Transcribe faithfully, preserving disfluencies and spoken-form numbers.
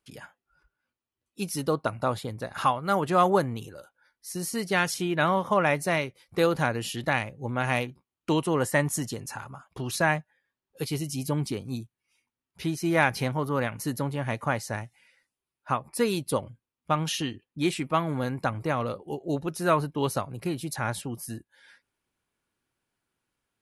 啊，一直都挡到现在。好，那我就要问你了，十四加七，然后后来在 Delta 的时代，我们还多做了三次检查嘛，普筛，而且是集中检疫 ，P C R 前后做两次，中间还快筛。好，这一种方式也许帮我们挡掉了，我我不知道是多少，你可以去查数字。